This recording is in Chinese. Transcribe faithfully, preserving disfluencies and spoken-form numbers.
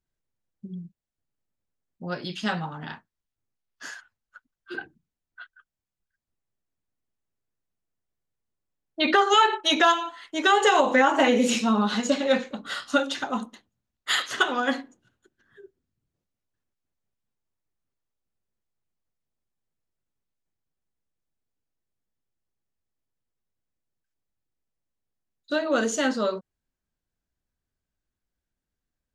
嗯，我一片茫然。你刚刚，你刚，你刚叫我不要在一个地方吗？现在又说我找怎么了？所以我的线索